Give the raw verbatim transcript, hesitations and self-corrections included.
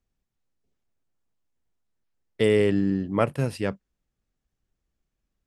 El martes hacía